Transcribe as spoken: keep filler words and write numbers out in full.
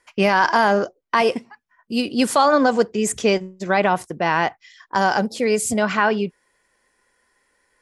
Yeah. Uh, I, you, you fall in love with these kids right off the bat. Uh, I'm curious to know how you